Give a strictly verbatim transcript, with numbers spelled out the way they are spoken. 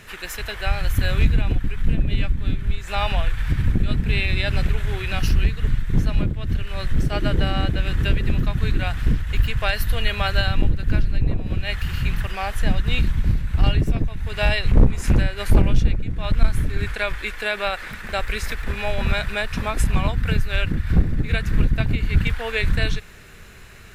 Desetak dana da se uigramo, pripreme, iako mi znamo i od prije jedna drugu i našu igru, samo je potrebno sada da, da, da vidimo kako igra ekipa Estonije, mada mogu da kažem da nemamo nekih informacija od njih, ali svakako da je, mislim da je dosta loša ekipa od nas ili treba, i treba da pristupimo ovom meču maksimalno oprezno, jer igrati protiv takvih ekipa uvijek teže.